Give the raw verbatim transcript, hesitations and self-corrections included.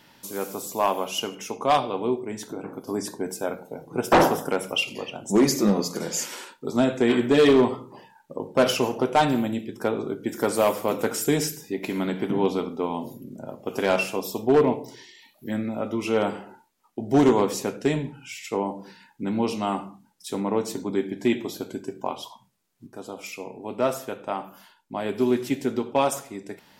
Святослава Шевчука, глави Української греко-католицької церкви. Христос воскрес, ваше блаженство. Воістину воскрес. Ви знаєте, ідею першого питання мені підказав текстист, який мене підвозив до Патріаршого собору. Він дуже обурювався тим, що не можна в цьому році буде піти і посвятити Пасху. Він казав, що вода свята має долетіти до Пасхи і так.